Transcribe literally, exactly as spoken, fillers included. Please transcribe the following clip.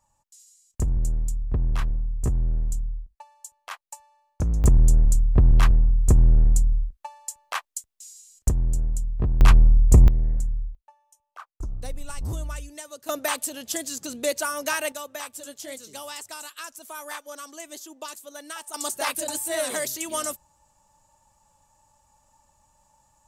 They be like, Quinn, why you never come back to the trenches? Cause bitch, I don't gotta go back to the trenches. Go ask all the ops if I rap when I'm living. Shoebox full of knots, I'ma stack to the ceiling. Her, she wanna